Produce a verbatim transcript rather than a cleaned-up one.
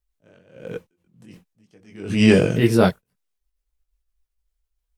euh, des, des catégories. Euh... Exact.